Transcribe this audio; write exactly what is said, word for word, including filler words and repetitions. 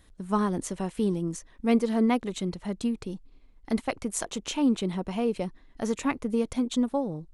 The violence of her feelings rendered her negligent of her duty, and effected such a change in her behaviour as attracted the attention of all.